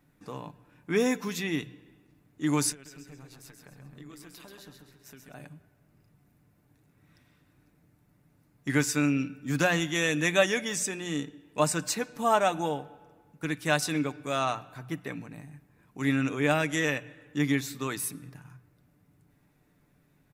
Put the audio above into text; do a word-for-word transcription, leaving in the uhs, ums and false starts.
왜 굳이 이곳을 선택하셨을까요? 이곳을 찾으셨을까요? 이것은 유다에게 내가 여기 있으니 와서 체포하라고 그렇게 하시는 것과 같기 때문에 우리는 의아하게 여길 수도 있습니다.